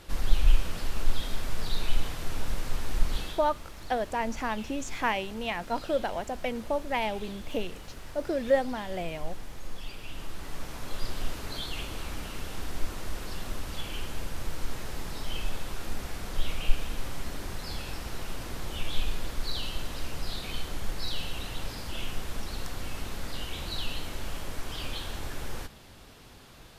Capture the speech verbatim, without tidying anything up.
พวกเออจานชามที่ใช้เนี่ยก็คือแบบว่าจะเป็นพวกแรร์วินเทจก็คือเลือกมาแล้ว